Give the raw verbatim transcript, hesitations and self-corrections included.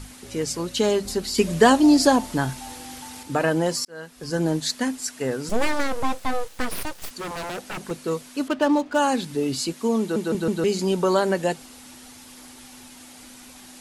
Те случаются всегда внезапно. Баронесса Зонненштадтская знала об этом по собственному опыту, и потому каждую секунду жизни была наготове.